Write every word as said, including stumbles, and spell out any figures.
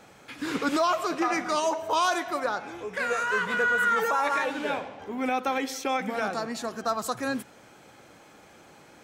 Nossa, o Gui ficou eufórico, viado. O Gui, o Gui ainda conseguiu falar ainda. O Gunel tava em choque, mano, cara. Eu tava em choque, eu tava só querendo...